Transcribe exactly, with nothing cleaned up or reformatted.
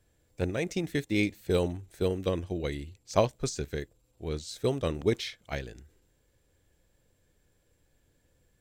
The nineteen fifty-eight film filmed on Hawaii, South Pacific, was filmed on which island?